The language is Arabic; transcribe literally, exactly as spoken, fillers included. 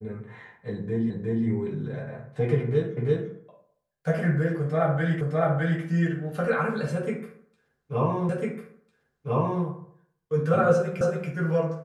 البلي البلي وال فاكر البيل البيل؟ فاكر البيل، كنت بلعب بيلي كنت بلعب بيلي كتير. وفاكر عارف الاساتك اه. اساتك اه. كنت بلعب اساتك اساتك كتير برضه.